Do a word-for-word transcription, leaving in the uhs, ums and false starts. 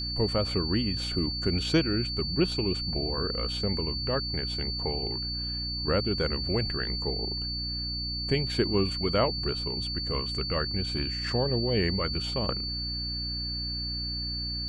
Professor Rees, who considers the bristleless boar a symbol of darkness and cold, rather than of wintering cold, thinks it was without bristles because the darkness is shorn away by the sun.